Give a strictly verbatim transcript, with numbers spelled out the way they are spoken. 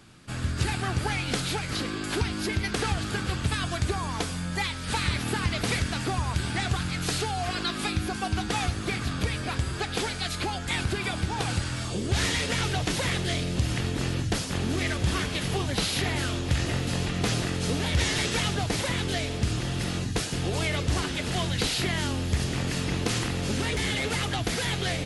Terror rays quenching, quenching the thirst of the power dawn. That five-sided pentagon, that rocket soar on the face of the earth gets bigger. The triggers go empty your purse. Running down the family with a pocket full of shell. Running down the family with a pocket full of shell. Running down the family.